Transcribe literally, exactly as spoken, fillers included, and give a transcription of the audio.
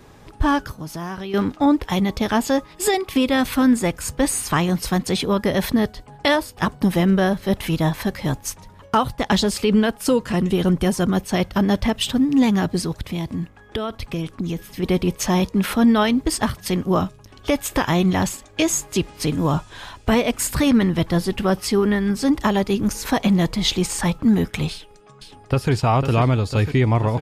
Park Rosarium und eine Terrasse sind wieder von sechs bis zweiundzwanzig Uhr geöffnet. Erst ab November wird wieder verkürzt. Auch der Aschersliebener Zoo kann während der Sommerzeit anderthalb Stunden länger besucht werden. Dort gelten jetzt wieder die Zeiten von neun bis achtzehn Uhr. Letzter Einlass ist siebzehn Uhr. Bei extremen Wettersituationen sind allerdings veränderte Schließzeiten möglich. تسري ساعات العمل الصيفية مرة